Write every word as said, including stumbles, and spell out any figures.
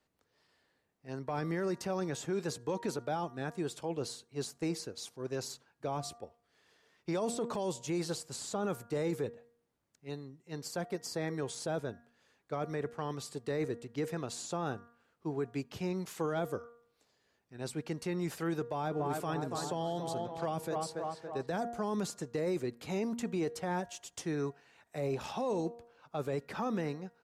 And by merely telling us who this book is about, Matthew has told us his thesis for this gospel. He also calls Jesus the Son of David. In, in Second Samuel seven, God made a promise to David to give him a son who would be king forever. And as we continue through the Bible, we find in the Psalms and the prophets that that promise to David came to be attached to a hope of a coming